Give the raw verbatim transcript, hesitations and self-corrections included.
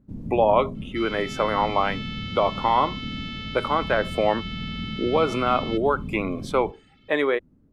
blog, Q and A selling online dot com, the contact form was not working. So anyway,